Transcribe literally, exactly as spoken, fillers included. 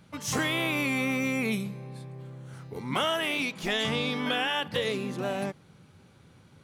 Trees, well, money came my days like